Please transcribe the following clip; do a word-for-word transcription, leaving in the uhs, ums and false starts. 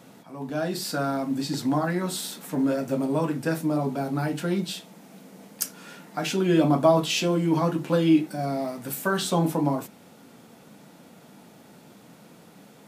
Hello guys, um, this is Marius from uh, the melodic death metal band Night Rage. Actually, I'm about to show you how to play uh, the first song from our